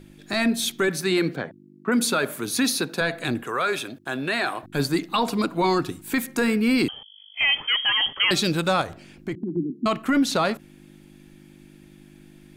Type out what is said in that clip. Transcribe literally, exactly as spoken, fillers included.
and spreads the impact. Crimsafe resists attack and corrosion and now has the ultimate warranty, fifteen years. Today, because if it's not Crimsafe,